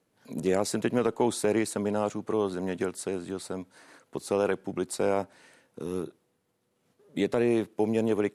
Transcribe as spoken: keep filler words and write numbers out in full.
Já jsem teď měl takovou sérii seminářů pro zemědělce, jezdil jsem po celé republice a je tady poměrně veliký